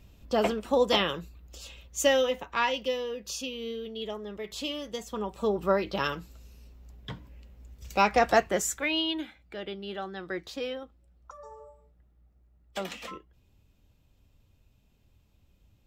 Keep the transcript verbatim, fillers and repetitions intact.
doesn't pull down. So if I go to needle number two, this one will pull right down. Back up at the screen, go to needle number two. Oh shoot.